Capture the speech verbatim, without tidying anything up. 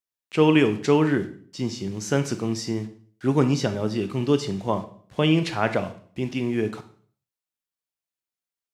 周六周日进行三次更新。如果你想了解更多情况，欢迎查找并订阅